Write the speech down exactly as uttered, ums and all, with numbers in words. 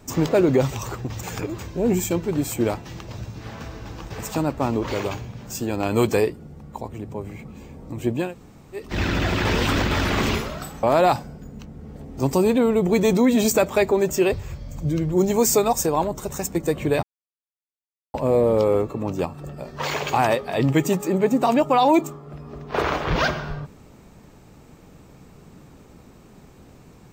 Ce n'est pas le gars par contre. Là, je suis un peu déçu là. Est-ce qu'il n'y en a pas un autre là-bas? S'il y en a un autre, eh, je crois que je ne l'ai pas vu. Donc j'ai bien... Voilà. Vous entendez le, le bruit des douilles juste après qu'on ait tiré? Du, au niveau sonore, c'est vraiment très très spectaculaire. Euh, comment dire? Ah, une petite, une petite armure pour la route.